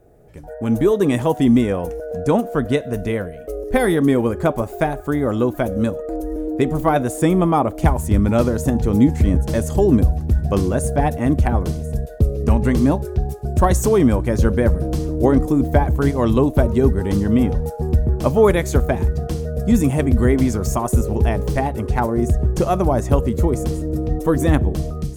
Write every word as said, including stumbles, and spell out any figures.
When building a healthy meal, don't forget the dairy. Pair your meal with a cup of fat-free or low-fat milk. They provide the same amount of calcium and other essential nutrients as whole milk, but less fat and calories. Don't drink milk? Try soy milk as your beverage, or include fat-free or low-fat yogurt in your meal. Avoid extra fat. Using heavy gravies or sauces will add fat and calories to otherwise healthy choices. For example,